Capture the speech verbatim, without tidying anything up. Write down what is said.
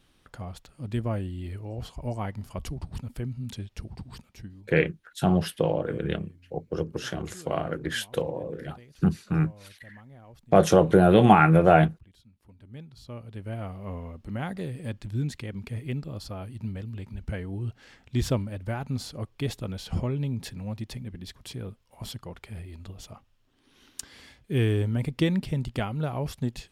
cast, og det var i års, årrækken fra to tusind og femten til to tusind og tyve. Ok, facciamo storia, vediamo un po' cosa possiamo fare di storia. Faccio la prima domanda, dai. Fundament, så er det værd at bemærke, at videnskaben kan ændre sig i den mellemliggende periode, ligesom at verdens og gæsternes holdning til nogle af de ting, der bliver diskuteret, også godt kan have ændret sig. Øh, man kan genkende de gamle afsnit